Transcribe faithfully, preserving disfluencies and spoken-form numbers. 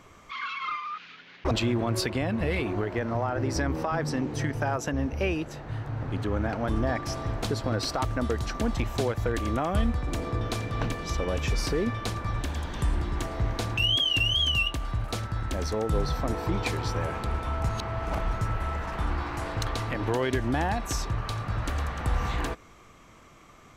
G once again. Hey, we're getting a lot of these M fives in two thousand eight. I'll be doing that one next. This one is stock number twenty-four thirty-nine. So let you see. Has all those fun features there. Embroidered mats.